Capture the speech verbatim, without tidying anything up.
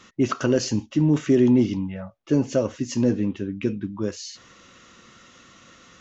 i teqlasent timufirin igenni, tansa ɣef i ttnadint deg yiḍ n wass.